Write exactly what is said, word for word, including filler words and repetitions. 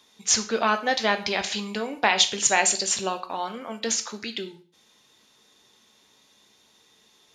Zugeordnet werden die Erfindung beispielsweise des Log-On und des Scooby-Doo.